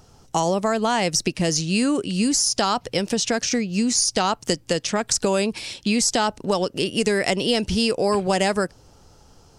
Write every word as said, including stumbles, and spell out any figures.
all of our lives, because you you stop infrastructure, you stop the, the trucks going, you stop, well, either an E M P or whatever